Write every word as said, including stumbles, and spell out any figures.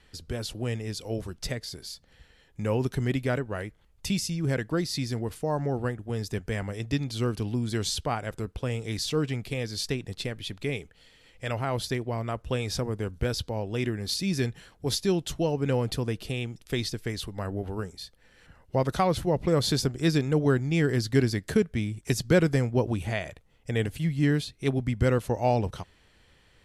His best win is over Texas. No, the committee got it right. T C U had a great season with far more ranked wins than Bama and didn't deserve to lose their spot after playing a surging Kansas State in a championship game. And Ohio State, while not playing some of their best ball later in the season, was still twelve and oh until they came face-to-face with my Wolverines. While the college football playoff system isn't nowhere near as good as it could be, it's better than what we had. And in a few years, it will be better for all of college.